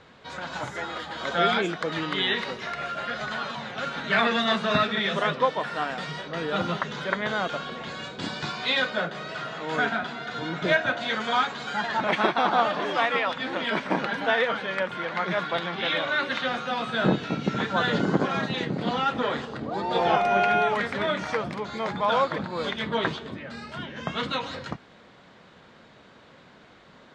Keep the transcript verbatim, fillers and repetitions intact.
А или поменяли? Я бы назвал агрессор. Прокопов, наверное. Терминатор. Этот. Этот Ермак. Устарел. Устаревшая версия Ермака с больным коленом. И у нас еще остался летающий парень молодой. Ой, сегодня что, с двух ног по локоть будет? Ну что,